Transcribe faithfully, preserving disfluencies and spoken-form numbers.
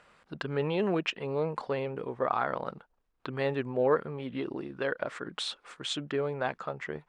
The dominion which England claimed over Ireland demanded more immediately their efforts for subduing that country.